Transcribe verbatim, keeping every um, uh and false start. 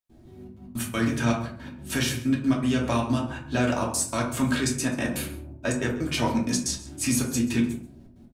Am Folgetag verschwindet Maria Baumer laut Aussage von Christian F., als er beim Joggen ist. Sie soll sich tilgen.